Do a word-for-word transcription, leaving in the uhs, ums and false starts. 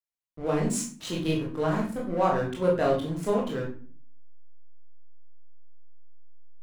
Once she gave a glass of water to a Belgian soldier.